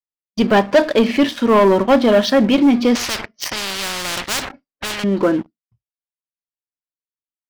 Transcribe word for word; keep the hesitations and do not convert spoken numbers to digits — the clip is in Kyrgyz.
Дебаттык эфир суроолорго жараша бир нече секцияларга бөлүнгөн.